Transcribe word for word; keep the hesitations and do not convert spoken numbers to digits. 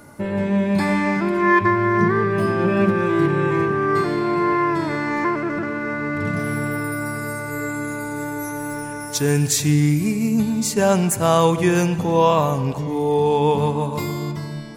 真情像草原广阔，